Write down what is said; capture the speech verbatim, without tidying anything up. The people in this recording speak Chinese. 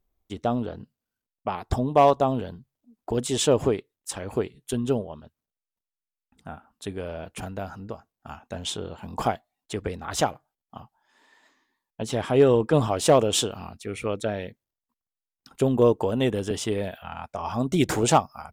己当人，把同胞当人，国际社会才会尊重我们。啊，这个传单很短啊，但是很快就被拿下了啊。而且还有更好笑的是啊，就是说在中国国内的这些啊导航地图上啊，